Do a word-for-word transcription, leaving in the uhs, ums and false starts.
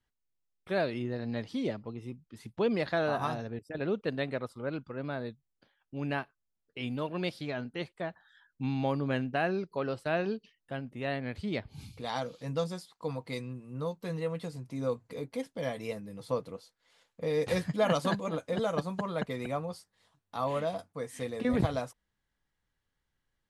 Claro, y de la energía, porque si, si pueden viajar a la, a la Ajá. velocidad de la luz, tendrían que resolver el problema de una enorme, gigantesca, monumental, colosal cantidad de energía. Claro, entonces como que no tendría mucho sentido. ¿Qué, qué esperarían de nosotros? Eh, es la razón por la, es la razón por la que, digamos, ahora pues se les ¿Qué, deja las...